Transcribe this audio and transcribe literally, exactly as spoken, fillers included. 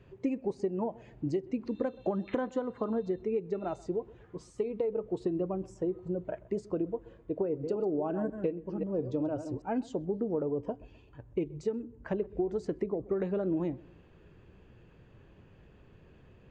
ये क्वेश्चन नुह जी पूरा कंट्राक्चुअल फॉर्म में जी एग्जाम आसो से टाइप क्वेश्चन देव एंड से क्वेश्चन प्रैक्टिस कर देखो exam one hundred ten percent exam आसो एंड सबुठ बड़ कथा एग्जाम खाली कोर्स से अपलोड होगा नुहे